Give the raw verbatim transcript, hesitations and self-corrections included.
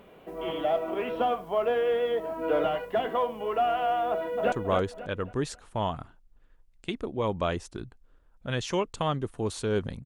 Il a pris sa volée de la cage au moulin. To roast at a brisk fire. Keep it well basted. And a short time before serving,